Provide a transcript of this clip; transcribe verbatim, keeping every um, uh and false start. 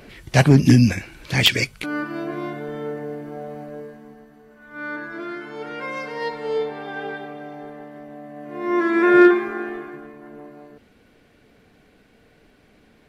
Das wird nicht mehr. Das ist weg.